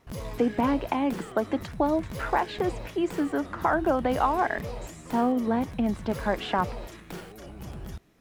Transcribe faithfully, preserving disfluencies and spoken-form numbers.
They bag eggs like the twelve precious pieces of cargo they are. So let Instacart shop